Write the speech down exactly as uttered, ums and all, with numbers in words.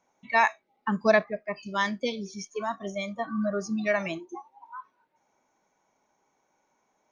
Ancora più accattivante, il sistema presenta numerosi miglioramenti.